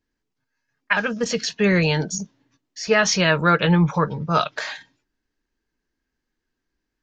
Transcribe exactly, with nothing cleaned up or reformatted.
Out of this experience, Sciascia wrote an important book.